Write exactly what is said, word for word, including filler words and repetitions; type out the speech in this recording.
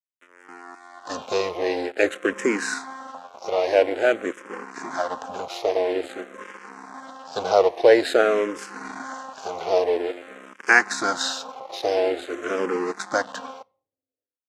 It gave me expertise that I hadn't had before in how to produce subtle music, and how to play sounds, and how to access sounds, and how to expect